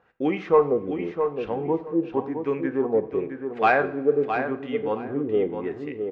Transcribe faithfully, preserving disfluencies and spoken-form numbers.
ওই স্বর্ণ ওই স্বর্ণ সংঘর্ষের প্রতিদ্বন্দ্বীদের মধ্যে ফায়ার ব্রিগেডের পুজোটি বন্ধ হয়ে গিয়েছে।